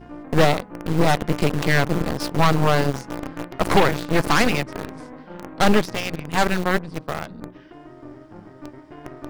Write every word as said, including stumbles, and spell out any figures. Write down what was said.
that you have to be taken care of in this. One was, of course, your finances, understanding, have an emergency fund,